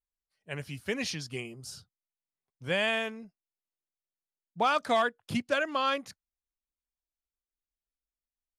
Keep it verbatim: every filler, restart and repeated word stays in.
And if he finishes games, then wild card, keep that in mind.